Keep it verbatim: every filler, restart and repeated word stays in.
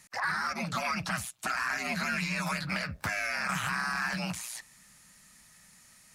I'm going to strangle you with my bare hands!